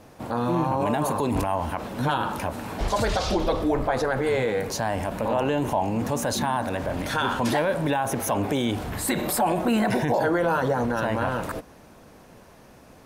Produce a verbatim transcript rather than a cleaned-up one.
เหมือนนามสกุลของเราครับครับก็เป็นตระกูลตระกูลไปใช่ไหมพี่เอใช่ครับแล้วก็เรื่องของทศชาติอะไรแบบนี้ผมใช้เวลาสิบสองปีสิบสองปีนะพวกผมใช้เวลายาวนานมาก